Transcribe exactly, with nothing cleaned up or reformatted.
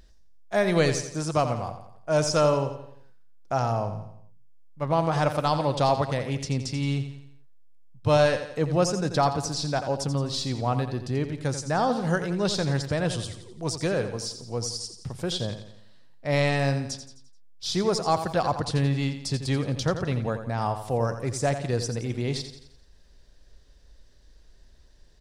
Anyways, this is about my mom. Uh, so, um, my mom had a phenomenal job working at A T and T, but it wasn't the job position that ultimately she wanted to do because now her English and her Spanish was was good, was was proficient, and she was offered the opportunity to do interpreting work now for executives in the aviation